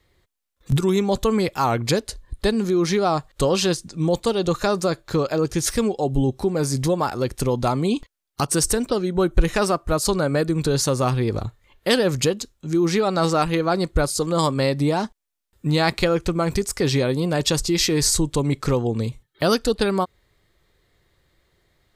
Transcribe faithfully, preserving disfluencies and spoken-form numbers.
Druhým motorom je ArcJet. Ten využíva to, že v motore dochádza k elektrickému oblúku medzi dvoma elektródami a cez tento výboj prechádza pracovné médium, ktoré sa zahrieva. RFJet využíva na zahrievanie pracovného média nejaké elektromagnetické žiarenie, najčastejšie sú to mikrovlny. Elektrotermál